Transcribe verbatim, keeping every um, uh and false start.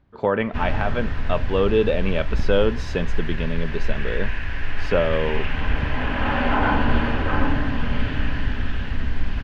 recording, I haven't uploaded any episodes since the beginning of December. So